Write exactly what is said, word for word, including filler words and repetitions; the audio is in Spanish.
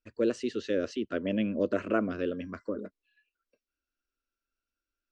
la escuela sí sucede así, también en otras ramas de la misma escuela.